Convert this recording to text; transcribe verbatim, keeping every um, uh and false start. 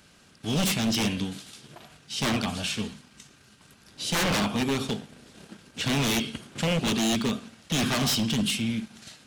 无权监督香港的事务。香港回归后，成为中国的一个地方行政区域，